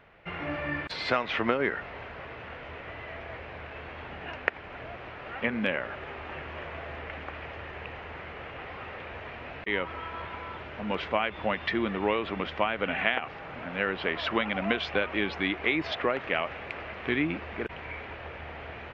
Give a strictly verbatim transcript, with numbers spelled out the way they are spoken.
Sounds familiar. In there. Yeah. Almost five point two, and the Royals almost five and a half. And there is a swing and a miss. That is the eighth strikeout. Did he get it?